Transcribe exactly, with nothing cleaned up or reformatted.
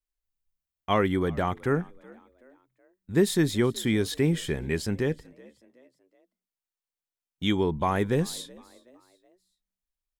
Are you a doctor? This is Yotsuya Station, isn't it? You will buy this?